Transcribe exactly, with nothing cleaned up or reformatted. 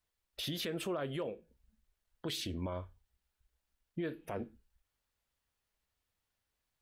提前出来用不行吗？因为反